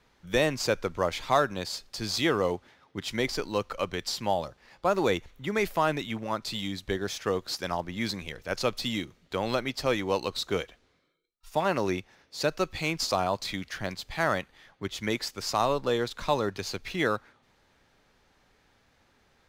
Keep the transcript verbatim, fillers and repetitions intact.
Then set the brush hardness to zero, which makes it look a bit smaller. By the way, you may find that you want to use bigger strokes than I'll be using here. That's up to you. Don't let me tell you what looks good. Finally, set the paint style to transparent, which makes the solid layer's color disappear